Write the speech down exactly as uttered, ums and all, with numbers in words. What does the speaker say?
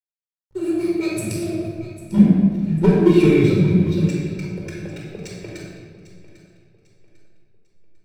Let me show you something.